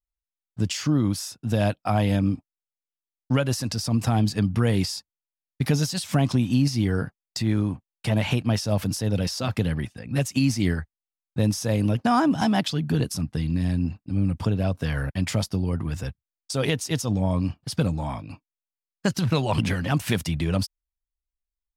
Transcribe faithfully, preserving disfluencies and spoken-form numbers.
the truth that I am reticent to sometimes embrace, because it's just frankly easier to kind of hate myself and say that I suck at everything. That's easier than saying like, no, I'm I'm actually good at something and I'm going to put it out there and trust the Lord with it. So it's it's a long, it's been a long, it's been a long journey. I'm fifty, dude. I'm